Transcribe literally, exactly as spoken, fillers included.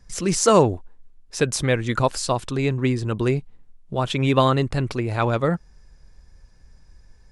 "Precisely so," said Smerdyakov softly and reasonably, watching Ivan intently, however.